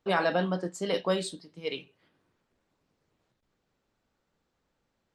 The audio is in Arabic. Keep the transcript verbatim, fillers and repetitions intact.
على بال ما تتسلق كويس وتتهري.